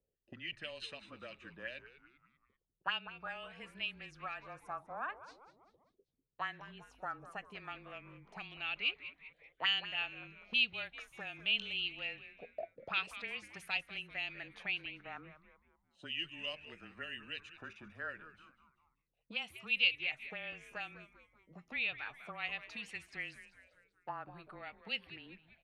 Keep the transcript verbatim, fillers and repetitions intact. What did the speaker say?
Can you tell us something about your dad? Um, well, his name is Raja Salvaraj, and he's from Satyamangalam, Tamil Nadu, and um, he works uh, mainly with pastors, discipling them and training them. So you grew up with a very rich Christian heritage. Yes, we did, yes. There's um, the three of us, so I have two sisters um, who grew up with me,